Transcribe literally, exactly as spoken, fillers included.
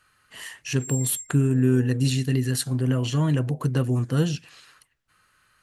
Je pense que le- la digitalisation de l'argent, il a beaucoup d'avantages.